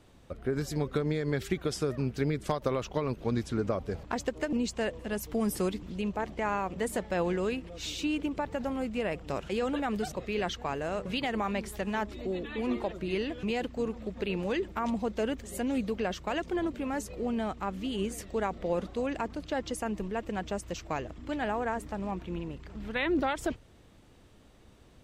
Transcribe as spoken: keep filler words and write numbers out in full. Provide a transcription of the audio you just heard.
Credeți-mă că mie mi-e frică să trimit fata la școală în condițiile date. Așteptăm niște răspunsuri din partea D S P-ului și din partea domnului director. Eu nu mi-am dus copiii la școală. Vineri m-am externat cu un copil, miercuri cu primul. Am hotărât să nu-i duc la școală până nu primesc un aviz cu raportul a tot ceea ce s-a întâmplat în această școală. Până la ora asta nu am primit nimic. Vrem doar să